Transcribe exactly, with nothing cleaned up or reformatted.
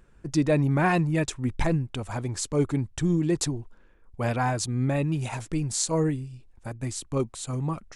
Did any man yet repent of having spoken too little, whereas many have been sorry that they spoke so much?